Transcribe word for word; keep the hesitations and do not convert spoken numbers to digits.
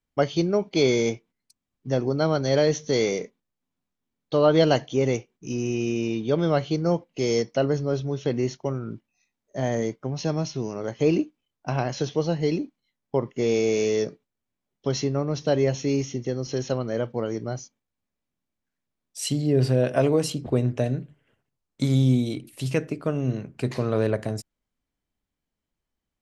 Imagino que de alguna manera este todavía la quiere y yo me imagino que tal vez no es muy feliz con, eh, ¿cómo se llama su novia? Hailey, ajá, su esposa Hailey, porque pues si no, no estaría así sintiéndose de esa manera por alguien más. Sí, o sea, algo así cuentan. Y fíjate con que con lo de la canción.